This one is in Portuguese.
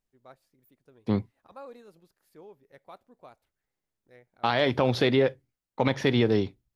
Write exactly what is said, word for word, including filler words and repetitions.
De baixo significa também. Sim. A maioria das músicas que você ouve é quatro por quatro. Né? Ah, é? Então seria... Como é que seria daí?